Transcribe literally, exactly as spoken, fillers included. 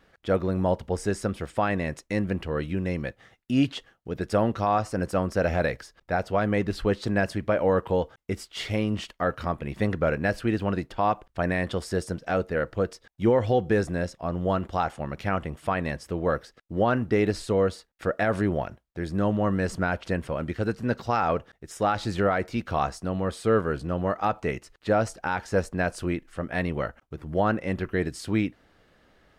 juggling multiple systems for finance, inventory, you name it, each with its own costs and its own set of headaches. That's why I made the switch to NetSuite by Oracle. It's changed our company. Think about it. NetSuite is one of the top financial systems out there. It puts your whole business on one platform, accounting, finance, the works, one data source for everyone. There's no more mismatched info. And because it's in the cloud, it slashes your I T costs. No more servers, no more updates. Just access NetSuite from anywhere with one integrated suite.